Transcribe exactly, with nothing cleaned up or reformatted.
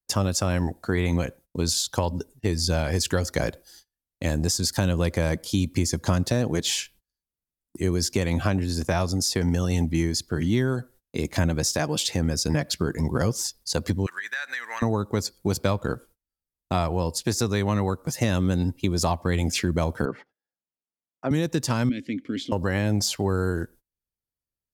ton of time creating what was called his uh, his growth guide. And this is kind of like a key piece of content, which it was getting hundreds of thousands to a million views per year. It kind of established him as an expert in growth. So people would read that and they would want to work with, with Bell Curve. Uh, well, specifically want to work with him, and he was operating through Bell Curve. I mean, at the time, I think personal brands were